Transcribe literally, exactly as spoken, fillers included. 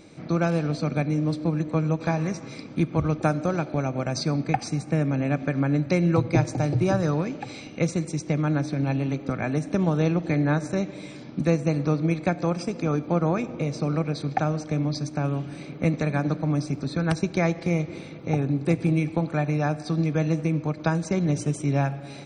de los organismos públicos locales y por lo tanto la colaboración que existe de manera permanente en lo que hasta el día de hoy es el Sistema Nacional Electoral. Este modelo que nace desde el dos mil catorce y que hoy por hoy eh, son los resultados que hemos estado entregando como institución. Así que hay que eh, definir con claridad sus niveles de importancia y necesidad